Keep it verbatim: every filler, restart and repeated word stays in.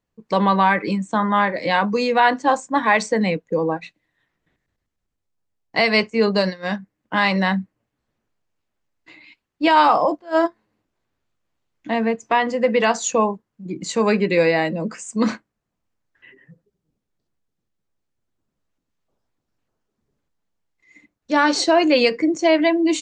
kutlamalar, insanlar ya bu eventi aslında her sene yapıyorlar. Evet, yıl dönümü. Aynen. Ya o da evet bence de biraz şov şova giriyor yani o kısmı. Ya şöyle yakın çevremi